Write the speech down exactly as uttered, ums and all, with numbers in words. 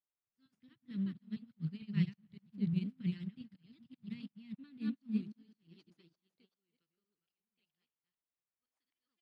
Là một trong những nổi gây bài trực tuyến phổ biến và đáng tin cậy nhất hiện nay, mang đến cho người chơi trải nghiệm giải trí tuyệt vời và cơ hội kiếm tiền.